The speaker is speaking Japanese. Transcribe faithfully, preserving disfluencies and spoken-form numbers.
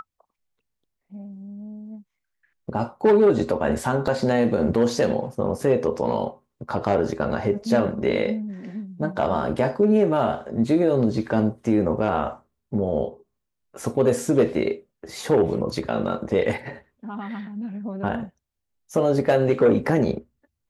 へー。学校行事とかに参加しない分、どうしてもその生徒との関わる時間が減っちゃうんで、なんかまあ逆に言えば、授業の時間っていうのが、もうそこで全て勝負の時間なんで、ああ、なるほど。はい。その時間でこういかに